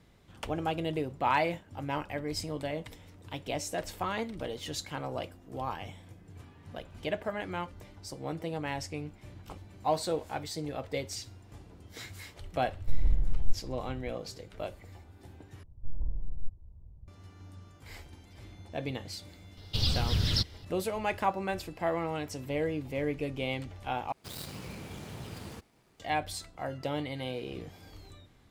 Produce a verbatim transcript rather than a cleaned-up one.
What am I going to do? Buy a mount every single day? I guess that's fine, but it's just kind of like, why? Like, get a permanent mount. It's the one thing I'm asking. Um, also, obviously, new updates. But it's a little unrealistic, but that'd be nice. So, those are all my compliments for Pyro one oh one. It's a very, very good game. Uh, apps are done in a